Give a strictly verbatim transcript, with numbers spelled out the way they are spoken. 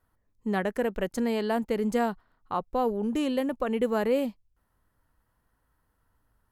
நடக்கற பிரச்சனை எல்லாம் தெரிஞ்சா அப்பா உண்டு இல்லன்னு பண்ணிடுவாரே.